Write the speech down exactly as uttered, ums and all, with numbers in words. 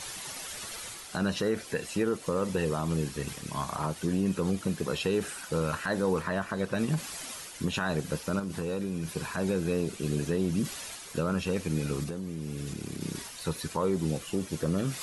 انا شايف تأثير القرار ده هيبقى عامل ازاي. هتقولي انت ممكن تبقى شايف حاجة والحقيقة حاجة تانية، مش عارف، بس انا بتهيالي ان في الحاجة زي اللي زي دي لو انا شايف ان اللي قدامي ساتسفايد ومبسوط وتمام